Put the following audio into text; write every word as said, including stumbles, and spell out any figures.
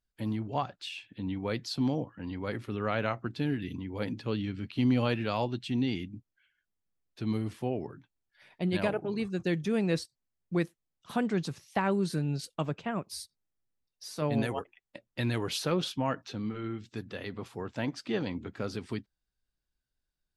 and you watch and you wait some more and you wait for the right opportunity and you wait until you've accumulated all that you need to move forward. And you got to believe that they're doing this with hundreds of thousands of accounts. So and they were and they were so smart to move the day before Thanksgiving, because if we